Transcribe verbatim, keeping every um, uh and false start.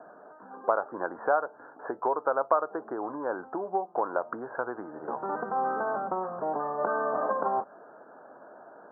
Para finalizar, se corta la parte que unía el tubo con la pieza de vidrio.